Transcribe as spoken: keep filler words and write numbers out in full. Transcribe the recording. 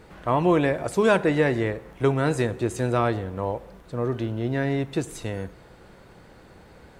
ဒါမှမဟုတ်လည်းအစိုးရတရက်ရဲ့လုပ်ငန်းစဉ်အဖြစ်စဉ်းစားရင်တော့ကျွန်တော်တို့ဒီငြိမ်းချမ်းရေးဖြစ်စဉ်